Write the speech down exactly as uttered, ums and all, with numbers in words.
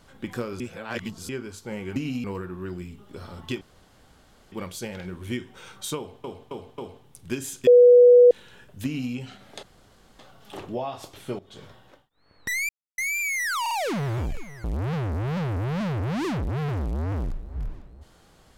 because I get to hear this thing in order to really uh, get what I'm saying in the review. So, oh, oh, oh, this is the Wasp filter.